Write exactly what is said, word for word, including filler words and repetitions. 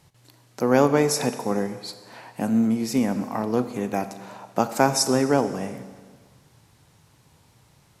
The railway's headquarters and museum are located at Buckfastleigh Railway.